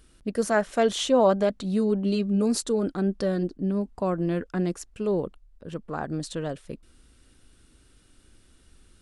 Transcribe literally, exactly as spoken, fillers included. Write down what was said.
because I felt sure that you would leave no stone unturned, no corner unexplored, replied Mister Elphick.